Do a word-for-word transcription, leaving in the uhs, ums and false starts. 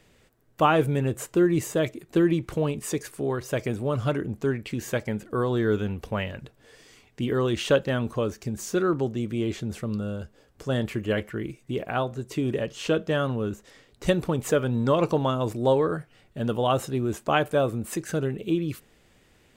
five minutes, thirty sec- thirty point six four seconds, one hundred thirty-two seconds earlier than planned. The early shutdown caused considerable deviations from the planned trajectory. The altitude at shutdown was ten point seven nautical miles lower, and the velocity was five thousand six hundred eighty